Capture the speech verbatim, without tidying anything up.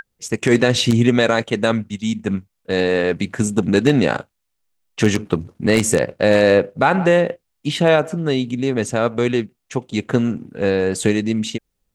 İşte köyden şehri merak eden biriydim. Ee, bir kızdım dedin ya. Çocuktum. Neyse. Ee, ben de iş hayatımla ilgili mesela böyle çok yakın e, söylediğim bir şey